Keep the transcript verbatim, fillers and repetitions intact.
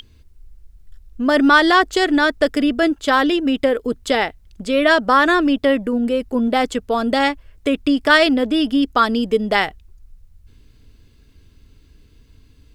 मरमाला झरना तकरीबन चाली मीटर उच्चा ऐ, जेह्‌ड़ा बारां मीटर डूंह्गे कुंडै च पौंदा ऐ ते टीकाय नदी गी पानी दिंदा ऐ।